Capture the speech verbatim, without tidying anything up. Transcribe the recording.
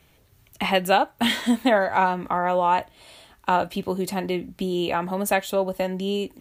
heads up, there um, are a lot of people who tend to be um, homosexual within the